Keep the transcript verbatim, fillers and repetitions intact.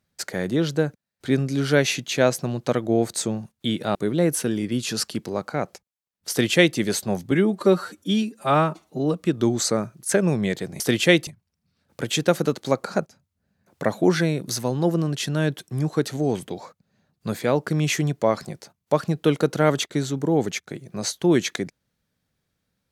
одежда, принадлежащая частному торговцу, и А. Появляется лирический плакат. Встречайте весну в брюках и А. Лапидуса. Цены умеренные. Встречайте. Прочитав этот плакат, прохожие взволнованно начинают нюхать воздух, но фиалками еще не пахнет. Пахнет только травочкой-зубровочкой, настоечкой.